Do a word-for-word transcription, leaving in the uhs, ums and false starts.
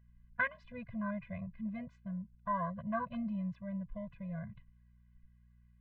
Earnest reconnoitering convinced them all that no Indians were in the poultry yard.